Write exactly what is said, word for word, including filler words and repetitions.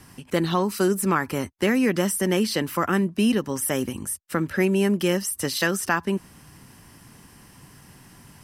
than Whole Foods Market. They're your destination for unbeatable savings, from premium gifts to show-stopping